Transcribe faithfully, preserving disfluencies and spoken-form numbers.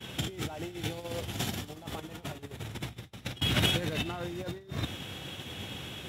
गाड़ी जो मुन्ना पांडे ने खाई है, ये घटना हुई है अभी